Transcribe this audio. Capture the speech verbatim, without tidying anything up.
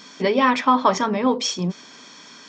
你的亚超好像没有屏